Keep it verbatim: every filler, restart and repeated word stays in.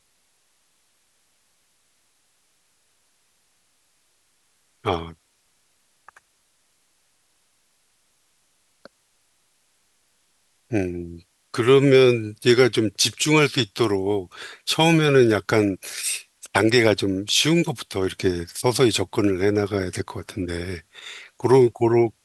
어, 음, 그러면 얘가 좀 집중할 수 있도록 처음에는 약간 단계가 좀 쉬운 것부터 이렇게 서서히 접근을 해 나가야 될 것 같은데, 그런, 그런,